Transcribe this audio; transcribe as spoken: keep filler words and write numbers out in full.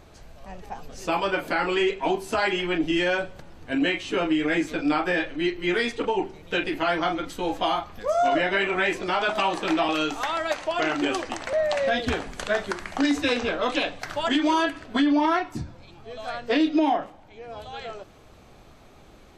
and family. Some of the family outside even here, and make sure we raise another, we, we raised about thirty-five hundred so far, yes. But we are going to raise another one thousand dollars right, for Amnesty. Thank you, thank you. Please stay here. Okay, we want, we want eight more.